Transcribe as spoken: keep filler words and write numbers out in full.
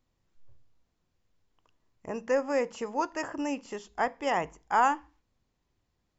нтв чего ты хнычешь опять а